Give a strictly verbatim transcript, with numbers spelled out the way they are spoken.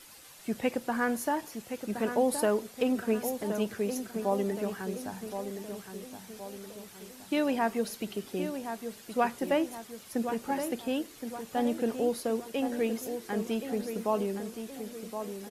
If you pick up the handset, you, pick up you the can handset, also you increase also and decrease increase the volume of your handset. Here we have your speaker key. Your speaker to activate, key. simply to activate, press the key, then you can also increase and decrease the volume.